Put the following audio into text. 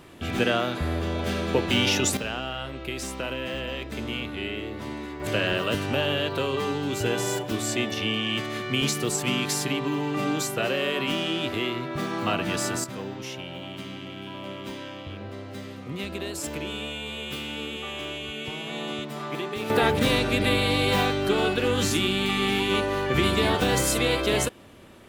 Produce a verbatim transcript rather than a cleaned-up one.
Drah popíšu stránky staré knihy, v téhle tmé touze zkusit žít, místo svých slibů staré rýhy marně se zkouším někde skrýt. Kdybych tak někdy jako druzí viděl ve světě